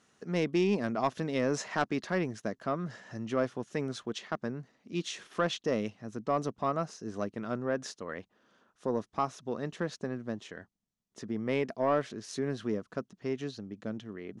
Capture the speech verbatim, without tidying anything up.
It may be, and often is, happy tidings that come, and joyful things which happen. Each fresh day, as it dawns upon us, is like an unread story, full of possible interest and adventure, to be made ours as soon as we have cut the pages and begun to read.